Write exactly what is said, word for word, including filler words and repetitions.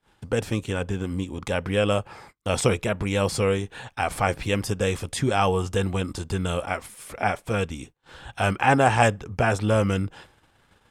to bed thinking I didn't meet with Gabriella, uh, sorry, Gabrielle, sorry, at five p m today for two hours, then went to dinner at at thirty. Um, Anna had Baz Luhrmann